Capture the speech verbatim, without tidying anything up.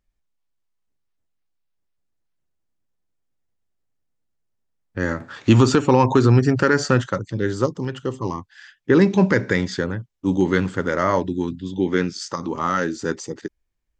É. E você falou uma coisa muito interessante, cara, que era exatamente o que eu ia falar. Pela incompetência, né, do governo federal, do go- dos governos estaduais, etc.